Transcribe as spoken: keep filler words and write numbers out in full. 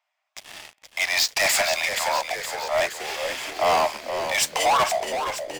It is definitely durable, right? Um, it's portable.